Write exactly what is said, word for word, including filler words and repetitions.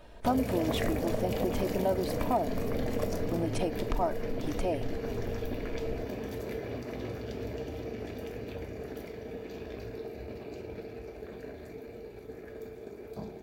Some foolish people think we take another's part when we take the part he takes.